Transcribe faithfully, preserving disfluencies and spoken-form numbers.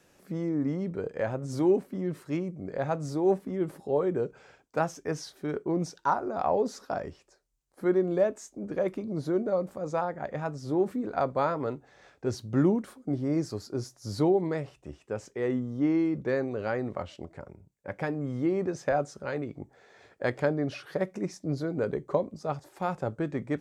viel Liebe, er hat so viel Frieden, er hat so viel Freude, dass es für uns alle ausreicht. Für den letzten dreckigen Sünder und Versager. Er hat so viel Erbarmen. Das Blut von Jesus ist so mächtig, dass er jeden reinwaschen kann. Er kann jedes Herz reinigen. Er kann den schrecklichsten Sünder, der kommt und sagt, Vater, bitte gib